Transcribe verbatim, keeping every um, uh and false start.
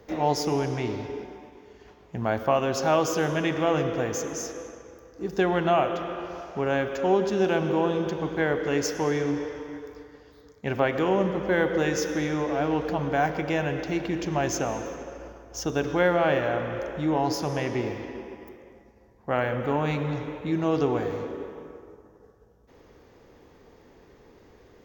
also in me. In my Father's house there are many dwelling places. If there were not, would I have told you that I'm going to prepare a place for you? And if I go and prepare a place for you, I will come back again and take you to myself, so that where I am, you also may be. Where I am going, you know the way.